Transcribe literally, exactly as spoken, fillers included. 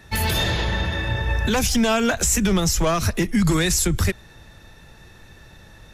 La finale, c'est demain soir et Hugo S se prépare.